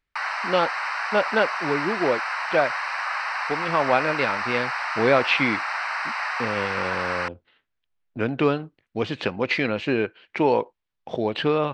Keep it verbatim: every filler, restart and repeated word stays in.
那那那我如果在伯明翰玩了两天，我要去呃伦敦，我是怎么去呢？是坐火车